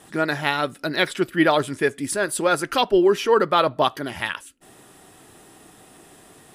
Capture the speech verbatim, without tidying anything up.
going to have an extra three dollars and fifty cents. So as a couple, we're short about a buck and a half.